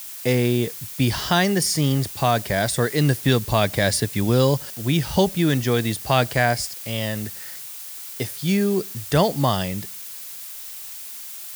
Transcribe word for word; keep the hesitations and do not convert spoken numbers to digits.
a behind-the-scenes podcast, or in-the-field podcast, if you will. We hope you enjoy these podcasts, and if you don't mind,